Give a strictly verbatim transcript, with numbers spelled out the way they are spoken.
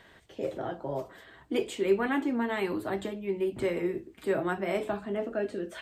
kit that I got. Literally, when I do my nails, I genuinely do do it on my bed. Like, I never go to a